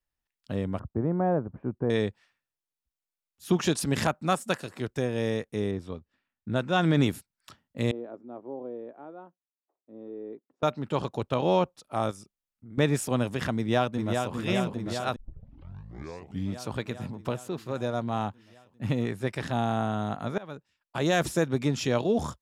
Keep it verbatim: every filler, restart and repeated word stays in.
המכפילים האלה, זה פשוט סוג של צמיחת נסדק, רק יותר זול. נדל"ן מניב. אז נעבור הלאה. קצת מתוך הכותרות, אז מדיסון הרוויחה מיליארדים מהסוחרים, היא צוחקת בפרצוף, לא יודע למה זה ככה, אבל היה הפסד בגין שערוך,